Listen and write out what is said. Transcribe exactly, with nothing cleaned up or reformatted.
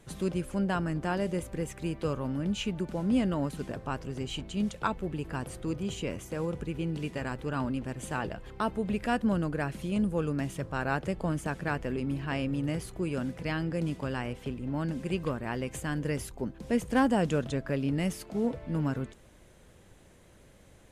studii fundamentale despre scriitori români și după o mie nouă sute patruzeci și cinci a publicat studii și eseuri privind literatura universală. A publicat monografii în volume separate consacrate lui Mihai Eminescu, Ion Creangă, Nicolae Filimon, Grigore Alexandrescu. Pe strada George Călinescu, numărul